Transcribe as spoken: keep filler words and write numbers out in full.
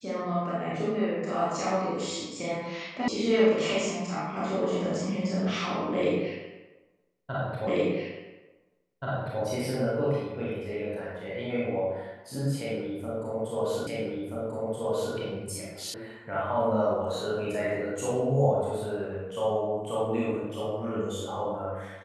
天呢，本来就会有一个交流的时间，但其实也不太想讲话，就我觉得今天真的好累。嗯，同嗯，同其实能够体会你这个感觉，因为我之前有一份工作是前有一份工作是给讲师，然后呢，我是会在这个周末，就是周周六跟周日的时候呢。